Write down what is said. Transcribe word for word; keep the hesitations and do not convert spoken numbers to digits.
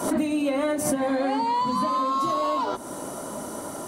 The answer was